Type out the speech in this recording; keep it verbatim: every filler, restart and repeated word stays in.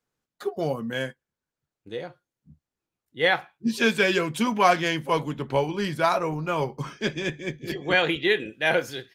Come on, man. Yeah. Yeah. You should say, yo, Tupac ain't fuck with the police. I don't know. Well, he didn't. That was